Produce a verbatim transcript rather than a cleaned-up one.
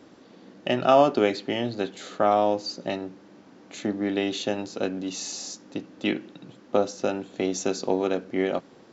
an hour to experience the trials and tribulations a destitute person faces over the period of